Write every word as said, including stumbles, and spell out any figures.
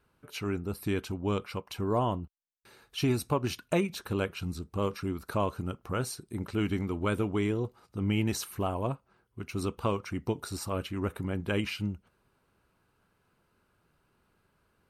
in the theatre workshop Tehran. She has published eight collections of poetry with Carcanet Press, including The Weather Wheel, The Meanest Flower, which was a Poetry Book Society recommendation,